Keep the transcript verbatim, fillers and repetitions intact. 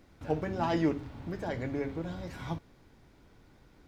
ผมเป็นรายหยุดไม่จ่ายเงินเดือนก็ได้ครับ